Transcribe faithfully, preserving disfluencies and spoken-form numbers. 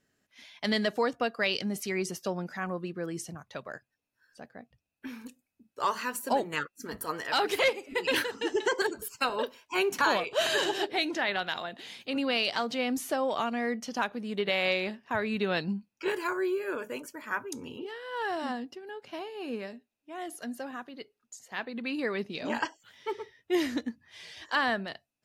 And then the fourth book, right, in the series, A Stolen Crown, will be released in October. Is that correct? I'll have some oh. announcements on the episode. Okay. So hang tight. Cool. Hang tight on that one. Anyway, L J, I'm so honored to talk with you today. How are you doing? Good. How are you? Thanks for having me. Yeah, doing okay. Yes, I'm so happy to happy to be here with you. Yeah. um.